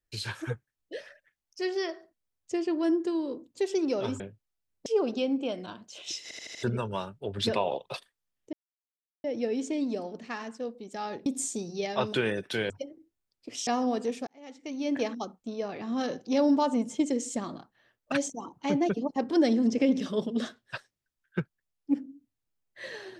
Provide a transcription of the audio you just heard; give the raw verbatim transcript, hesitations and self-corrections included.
就是就是温度就是有一些是有烟点呐，就是真的吗？我不知道。对，有一些油它就比较一起烟啊，嘛，对对，然后我就说，哎呀，这个烟点好低哦，然后烟雾报警器就响了，我还想，哎，那以后还不能用这个油了。